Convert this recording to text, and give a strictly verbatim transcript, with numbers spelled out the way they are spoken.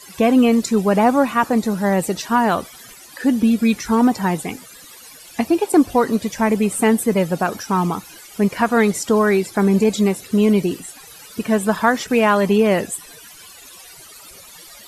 getting into whatever happened to her as a child could be re-traumatizing. I think it's important to try to be sensitive about trauma when covering stories from Indigenous communities, because the harsh reality is,